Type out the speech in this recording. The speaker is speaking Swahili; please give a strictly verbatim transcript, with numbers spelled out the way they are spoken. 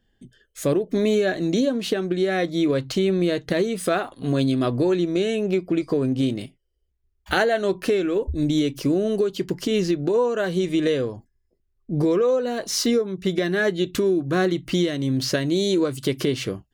Farouk Mia ndiye mshambuliaji wa timu ya taifa mwenye magoli mengi kuliko wengine. Alan Okello ndiye kiungo chipukizi bora hivi leo. Golola sio mpiganaji tu bali pia ni msanii wa vichekesho.